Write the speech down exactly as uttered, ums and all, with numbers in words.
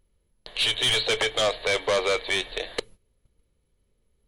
четыреста пятнадцатая база, ответьте.